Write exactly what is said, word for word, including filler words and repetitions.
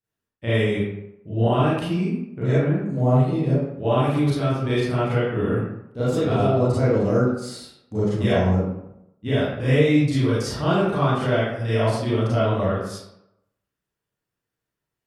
a Waunakee. Yep, Waunakee. Yep, Waunakee, Wisconsin-based contractor. That's like the uh, whole Untitled Arts, which we yeah. call it. Yeah, they do a ton of contract, and they also do Untitled Arts.